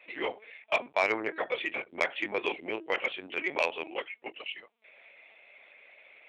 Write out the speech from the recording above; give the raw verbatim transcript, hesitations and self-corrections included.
Jo empara una capacitat màxima dels mil quatre-cents animals en l'explotació.